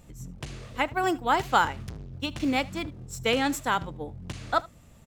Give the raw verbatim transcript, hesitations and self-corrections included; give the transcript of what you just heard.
Hyperlink Wi-Fi. Get connected, stay unstoppable. Up.